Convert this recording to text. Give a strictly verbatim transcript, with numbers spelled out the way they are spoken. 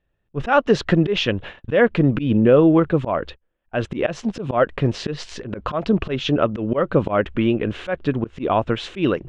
Without this condition, there can be no work of art, as the essence of art consists in the contemplation of the work of art being infected with the author's feeling.